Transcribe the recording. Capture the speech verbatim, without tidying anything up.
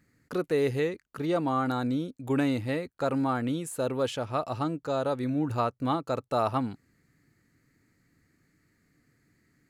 ಪ್ರಕೃತೇಃ ಕ್ರಿಯಮಾಣಾನಿ ಗುಣೈಃ ಕರ್ಮಾಣಿ ಸರ್ವಶಃ ಅಹಂಕಾರ ವಿಮೂಢಾತ್ಮಾ ಕರ್ತಾಹಂ.